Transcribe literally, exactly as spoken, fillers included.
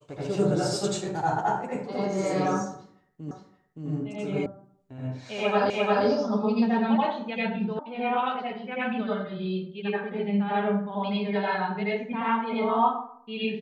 specchio della società. È vero. Mm. È vero. E adesso sono convinta che un po' ci sia bisogno, però, cioè, ci sia bisogno di, di rappresentare un po' meglio la diversità, però il